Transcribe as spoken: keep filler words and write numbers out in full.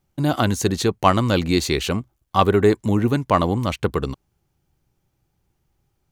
ന അനുസരിച്ച് പണം നൽകിയ ശേഷം, അവരുടെ മുഴുവൻ പണവും നഷ്ടപ്പെടുന്നു.